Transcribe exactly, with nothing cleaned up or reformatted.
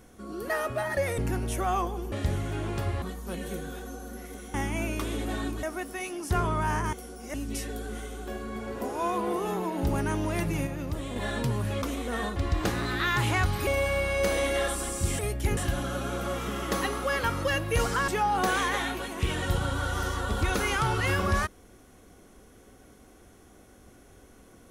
Nobody in control but you. Hey, everything's alright. Oh, when I'm with you, I have peace. And when I'm with you, I joy. You're the only one.